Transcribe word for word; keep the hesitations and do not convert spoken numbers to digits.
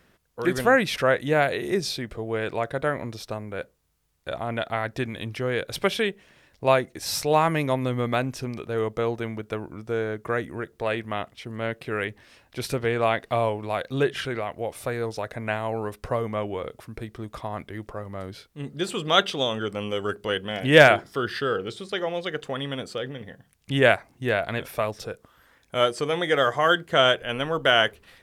Or it's even... very straight. Yeah, it is super weird. Like, I don't understand it. And I didn't enjoy it. Especially, like, slamming on the momentum that they were building with the the Great Rick Blade match and Mercury. Just to be like, oh, like, literally, like, what feels like an hour of promo work from people who can't do promos. This was much longer than the Rick Blade match. Yeah. For, for sure. This was, like, almost like a twenty-minute segment here. Yeah, yeah, and it felt it. Uh, so then we get our hard cut, and then we're back.